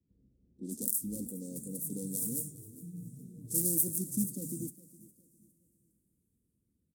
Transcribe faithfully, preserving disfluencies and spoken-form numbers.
Final qu'on a, qu'on a fait l'année dernière. Pour les objectifs qui ont été définis.